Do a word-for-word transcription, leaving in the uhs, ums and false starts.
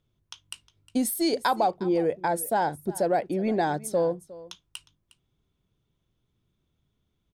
Isii agbakwunyere asaa pụtara iri na atọ.